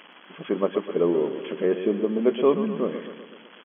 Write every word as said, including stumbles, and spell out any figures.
Confirmación, pero dudo mucho que haya sido en dos mil ocho dos mil nueve.